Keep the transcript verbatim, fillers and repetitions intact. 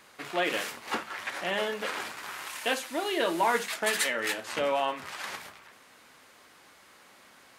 inflate it. And that's really a large print area, so um,